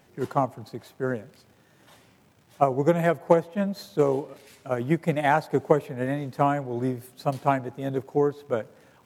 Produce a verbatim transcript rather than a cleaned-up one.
your conference experience. Uh, we're going to have questions, so uh, you can ask a question at any time. We'll leave some time at the end, of course, but